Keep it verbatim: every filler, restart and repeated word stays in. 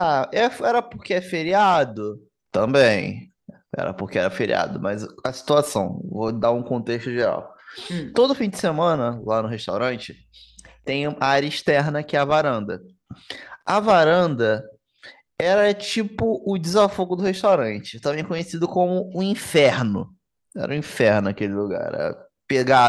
Ah, é- era porque é feriado? Também. Era porque era feriado, mas a situação, vou dar um contexto geral. Hum, Todo fim de semana, lá no restaurante, tem a área externa que é a varanda. A varanda era tipo o desafogo do restaurante, também conhecido como o inferno. Era o inferno aquele lugar. Era pegar